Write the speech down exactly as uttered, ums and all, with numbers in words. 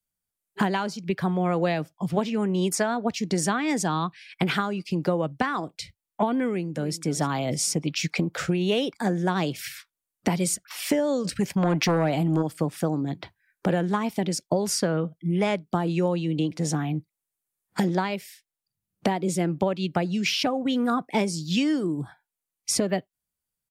allows you to become more aware of, of what your needs are, what your desires are, and how you can go about honoring those desires so that you can create a life that is filled with more joy and more fulfillment, but a life that is also led by your unique design, a life that is embodied by you showing up as you so that